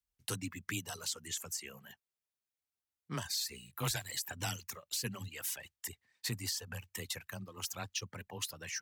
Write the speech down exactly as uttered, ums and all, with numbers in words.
di pipì dalla soddisfazione. «Ma sì, cosa resta d'altro se non gli affetti?» si disse Bertè cercando lo straccio preposto ad asciugare